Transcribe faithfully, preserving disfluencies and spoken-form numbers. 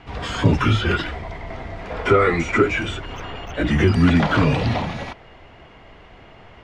Focus it. Time stretches, and you get really calm.